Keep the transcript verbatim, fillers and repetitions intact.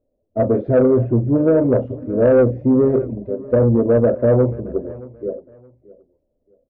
A pesar de sus dudas, la sociedad decide intentar llevar a cabo su revolución.